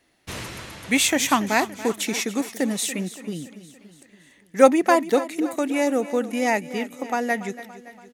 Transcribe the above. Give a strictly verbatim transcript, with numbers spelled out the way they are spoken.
বিশ্ব সংবাদ পড়ছি শগুফতা নসরিন কুইন। রবিবার দক্ষিণ কোরিয়ার ওপর দিয়ে এক দীর্ঘ পাল্লার যুক্ত